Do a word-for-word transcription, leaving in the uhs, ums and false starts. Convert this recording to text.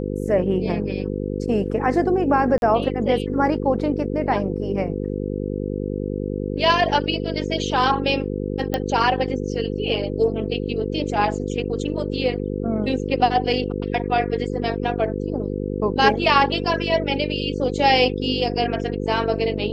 सही है। हम्म। ठीक है, अच्छा तुम एक बात बताओ नहीं फिर, अब जैसे सही। तुम्हारी कोचिंग कितने टाइम की है? यार अभी तो जैसे शाम में मतलब चार बजे से चलती है, दो घंटे की होती है, चार से छह कोचिंग होती है। फिर हम्म। उसके बाद वही आठ आठ बजे से मैं अपना पढ़ती हूँ। ओके। बाकी आगे का भी यार मैंने भी यही सोचा है कि अगर मतलब एग्जाम वगैरह नहीं